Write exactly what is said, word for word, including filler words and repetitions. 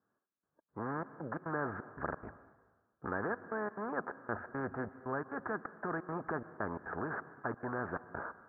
Динозавры. Наверное, нет на свете человека, который никогда не слышал о динозаврах.